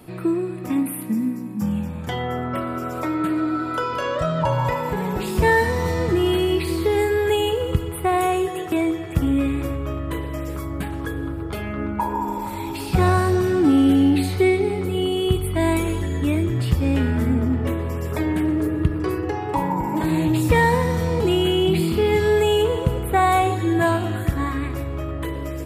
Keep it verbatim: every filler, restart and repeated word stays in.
孤单思念，想你时你在天边，想你时你在眼前，想你时你在脑海，